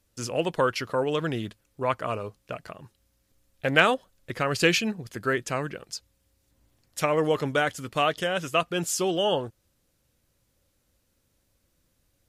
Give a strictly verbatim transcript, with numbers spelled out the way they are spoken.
This is all the parts your car will ever need. rock auto dot com. And now, a conversation with the great Tyler Jones. Tyler, welcome back to the podcast. It's not been so long.